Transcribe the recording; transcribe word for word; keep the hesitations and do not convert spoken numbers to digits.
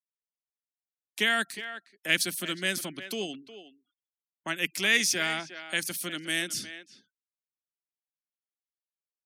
Kerk heeft een fundament van beton. Maar een ecclesia heeft een fundament